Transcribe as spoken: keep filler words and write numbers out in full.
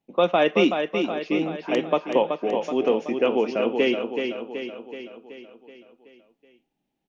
唔該快啲，快啲！頭先喺北角和富道跌咗部手機。